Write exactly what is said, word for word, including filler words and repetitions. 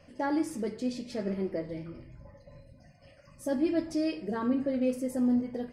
इकतालीस बच्चे शिक्षा ग्रहण कर रहे हैं। सभी बच्चे ग्रामीण परिवेश से संबंधित रख